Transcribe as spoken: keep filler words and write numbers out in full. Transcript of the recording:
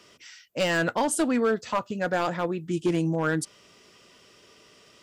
And also we were talking about how we'd be getting more into